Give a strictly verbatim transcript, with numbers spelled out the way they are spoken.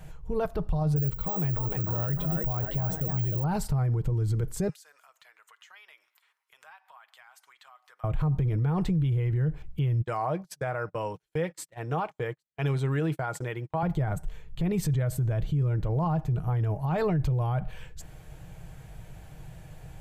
who left a positive comment with regard to the podcast that we did last time with Elizabeth Simpson of Tenderfoot Training. In that podcast, we talked about humping and mounting behavior in dogs that are both fixed and not fixed, and it was a really fascinating podcast. Kenny suggested that he learned a lot, and I know I learned a lot.